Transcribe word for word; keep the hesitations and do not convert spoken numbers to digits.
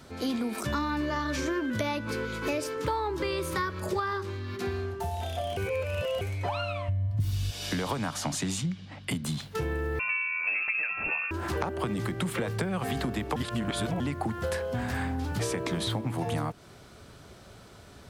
Il ouvre un large bec, laisse tomber sa proie. Le renard s'en saisit et dit: apprenez que tout flatteur vit aux dépens du leçon l'écoute. Cette leçon vaut bien